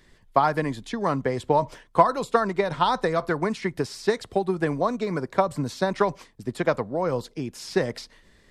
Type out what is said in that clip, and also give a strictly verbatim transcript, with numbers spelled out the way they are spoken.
Five innings of two-run baseball. Cardinals starting to get hot. They upped their win streak to six, pulled within one game of the Cubs in the Central as they took out the Royals eight six.